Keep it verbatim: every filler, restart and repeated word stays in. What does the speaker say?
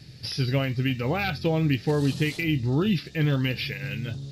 This is going to be the last one before we take a brief intermission.